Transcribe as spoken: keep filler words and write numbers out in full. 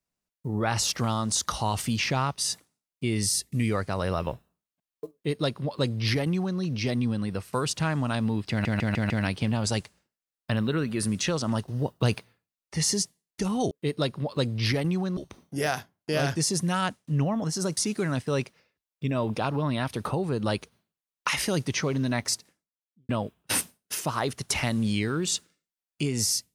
restaurants, coffee shops is New York, L A level. It like like genuinely, genuinely, the first time when I moved here and, and, and, and I came down, I was like, and it literally gives me chills. I'm like, what? Like, this is dope. It like like genuine. Yeah, yeah. Like, this is not normal. This is like secret. And I feel like, you know, God willing, after COVID, like, I feel like Detroit in the next, you know, f- five to ten years is